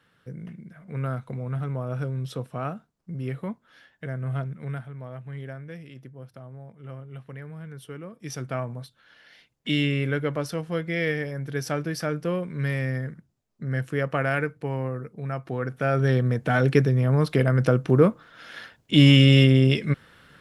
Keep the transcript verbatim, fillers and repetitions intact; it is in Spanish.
en unas, como unas almohadas de un sofá viejo. Eran unas, unas almohadas muy grandes y tipo estábamos, lo- los poníamos en el suelo y saltábamos. Y lo que pasó fue que entre salto y salto me, me fui a parar por una puerta de metal que teníamos, que era metal puro. Y